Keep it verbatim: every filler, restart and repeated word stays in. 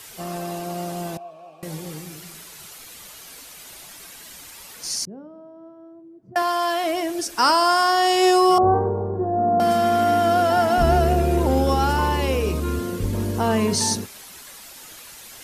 Sometimes I wonder why I